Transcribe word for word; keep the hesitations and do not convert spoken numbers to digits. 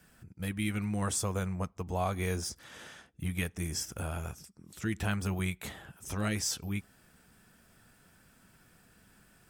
maybe even more so than what the blog is. You get these uh, three times a week, thrice a week